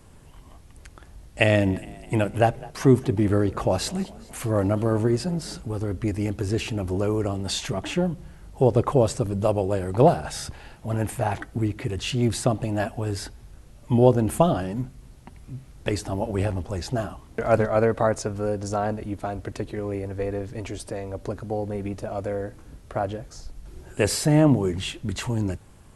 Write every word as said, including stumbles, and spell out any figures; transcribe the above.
And you know, that proved to be very costly for a number of reasons, whether it be the imposition of load on the structure or the cost of a double layer glass, when in fact we could achieve something that was more than fine based on what we have in place now. Are there other parts of the design that you find particularly innovative, interesting, applicable maybe to other projects? The sandwich between the